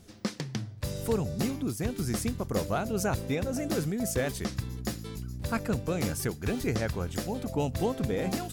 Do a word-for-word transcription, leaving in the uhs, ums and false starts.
Foram mil duzentos e cinco aprovados apenas em dois mil e sete. A campanha seu grande recorde ponto com ponto br é um